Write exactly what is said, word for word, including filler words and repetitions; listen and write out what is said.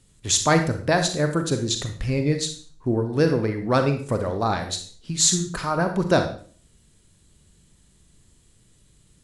Despite the best efforts of his companions, who were literally running for their lives, he soon caught up with them.